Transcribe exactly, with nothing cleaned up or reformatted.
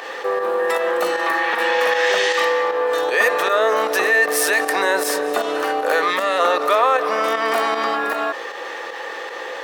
It blunted sickness in my garden.